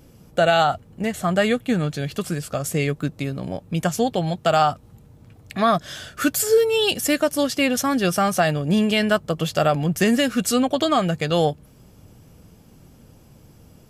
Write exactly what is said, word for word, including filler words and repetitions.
たら、ね、三大欲求のうちの一つですから、性欲っていうのも満たそうと思ったら、まあ、普通に生活をしているさんじゅうさんさいの人間だったとしたら、もう全然普通のことなんだけど、